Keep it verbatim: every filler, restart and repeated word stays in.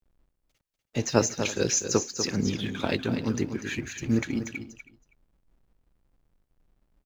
Etwas dafür zupft sie an ihre Kleidung und überprüft immer wieder.